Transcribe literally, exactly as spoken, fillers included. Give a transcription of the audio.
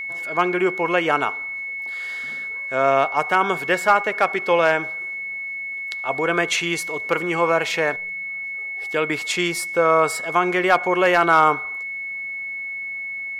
v Evangeliu podle Jana. A tam v desáté kapitole, a budeme číst od prvního verše, chtěl bych číst z Evangelia podle Jana,